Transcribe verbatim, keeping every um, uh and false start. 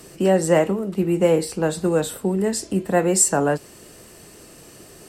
I a zero divideix les dues fulles i travessa les